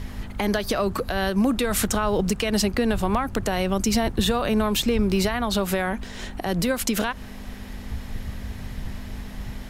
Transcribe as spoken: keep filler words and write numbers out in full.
En dat je ook uh, moet durven vertrouwen op de kennis en kunde van marktpartijen. Want die zijn zo enorm slim, die zijn al zover. Uh, durf die vraag.